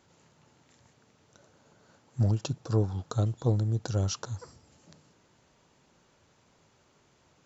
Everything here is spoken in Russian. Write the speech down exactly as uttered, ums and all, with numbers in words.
мультик про вулкан полнометражка